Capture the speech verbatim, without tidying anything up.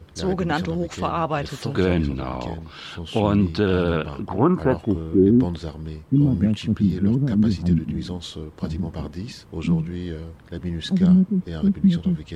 sogenannte hochverarbeitete. Genau. Und äh, grundsätzlich gilt, ont multiplié leur capacité de nuisance pratiquement par dix. Aujourd'hui, la MINUSCA et la République centrafricaine